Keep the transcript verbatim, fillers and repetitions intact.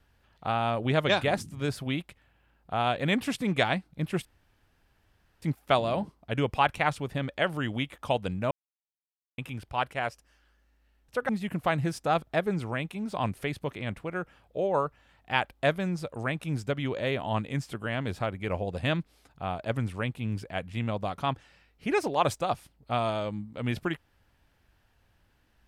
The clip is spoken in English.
Uh, we have a yeah. guest this week, uh, an interesting guy, interesting fellow. I do a podcast with him every week called the No Rankings Podcast. You can find his stuff, Evans Rankings, on Facebook and Twitter, or at Evans Rankings W A on Instagram is how to get a hold of him. Uh, Evans Rankings at gmail dot com. He does a lot of stuff. Um, I mean, it's pretty